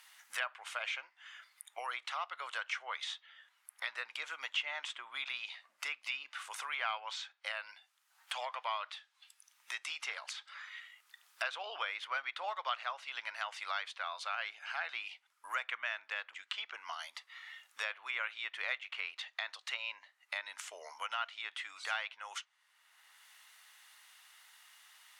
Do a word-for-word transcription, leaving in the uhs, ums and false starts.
their profession or a topic of their choice, and then give them a chance to really dig deep for three hours and talk about the details. As always, when we talk about health healing and healthy lifestyles, I highly recommend that you keep in mind that we are here to educate, entertain, and inform. We're not here to diagnose